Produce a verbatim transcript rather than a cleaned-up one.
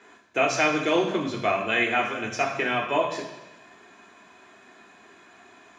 That's how the goal comes about. They have an attack in our box.